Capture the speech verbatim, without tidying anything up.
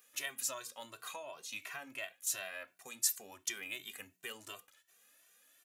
which emphasised on the cards. You can get uh, points for doing it. You can build up